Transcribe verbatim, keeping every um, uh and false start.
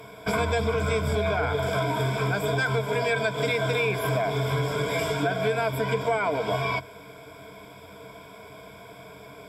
Надо грузить сюда. На судах примерно три триста на двенадцати палубах.